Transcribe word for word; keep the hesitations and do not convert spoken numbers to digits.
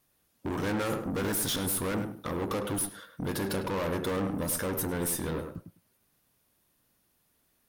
Hurrena berriz esan zuen abokatuz betetako aretoan bazkaltzen ari zirela.